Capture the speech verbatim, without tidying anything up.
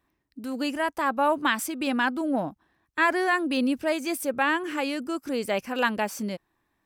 दुगैग्रा टाबआव मासे बेमा दङ आरो आं बेनिफ्राय जेसेबां हायो गोख्रै जायखारलांगासिनो।